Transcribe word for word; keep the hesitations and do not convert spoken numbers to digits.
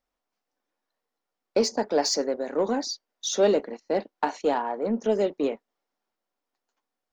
Esta clase de verrugas suele crecer hacia adentro del pie.